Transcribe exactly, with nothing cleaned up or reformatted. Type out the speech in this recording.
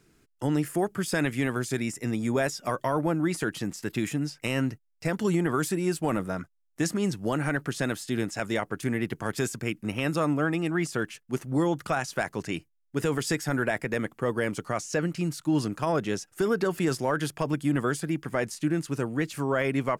Only four percent of universities in the U S are R one research institutions, and Temple University is one of them. This means one hundred percent of students have the opportunity to participate in hands-on learning and research with world-class faculty. With over six hundred academic programs across seventeen schools and colleges, Philadelphia's largest public university provides students with a rich variety of opportunities